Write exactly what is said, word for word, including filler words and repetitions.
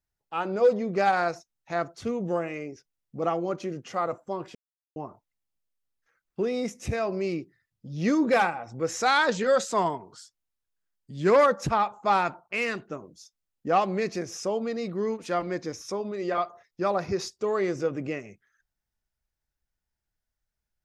I know you guys have two brains, but I want you to try to function one. Please tell me, you guys, besides your songs, your top five anthems. Y'all mentioned so many groups. Y'all mentioned so many. Y'all, y'all are historians of the game.